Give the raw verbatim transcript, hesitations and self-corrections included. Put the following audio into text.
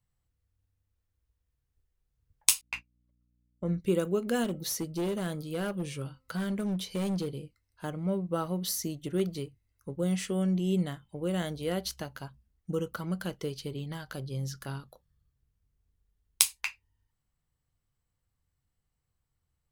Omupiira gw'egaari gusigire erangi ya bujwa kandi omu kihengyere harimu obubaaho busigirwe gye obw'enshonda ina obw'erangi ya kitaka buri kamwe katekyereine aha kagyenzi kaako.